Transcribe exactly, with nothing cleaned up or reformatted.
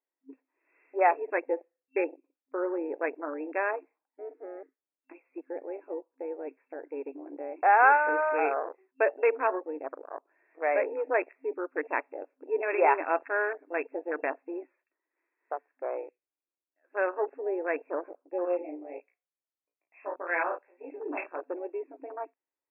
Yeah, he's like this big, burly, like, Marine guy. Mm-hmm. I secretly hope they, like, start dating one day. Oh. So sweet. But they probably never will. Right. But he's, like, super protective. You know what I yeah. mean? Of her, like, because they're besties. That's great. So hopefully, like, he'll go in and, like, help her out. Because usually my husband would do something like